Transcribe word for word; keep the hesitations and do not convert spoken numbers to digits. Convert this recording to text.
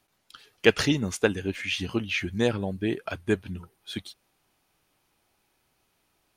Catherine installe des réfugiés religieux néerlandais à Dębno, ce qui